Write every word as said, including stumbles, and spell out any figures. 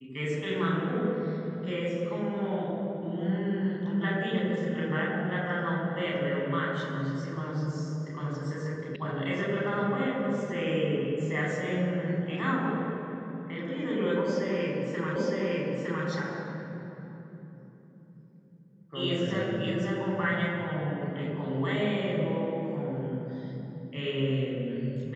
que es el mangú, que es como un, un platillo que se prepara con plátano verde o macho, no sé si conoces, si conoces ese. Bueno, ese plátano verde se, se hace en, en agua hervida y luego se, se machaca. Y ese se, y Comprendo. ese se acompaña con, eh, con huevo, con, eh,